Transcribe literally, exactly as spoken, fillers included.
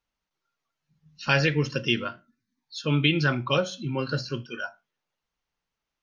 Fase gustativa: són vins amb cos i molta estructura.